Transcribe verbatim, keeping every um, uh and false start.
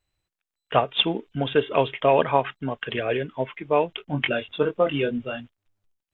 Dazu muss es aus dauerhaften Materialien aufgebaut und leicht zu reparieren sein.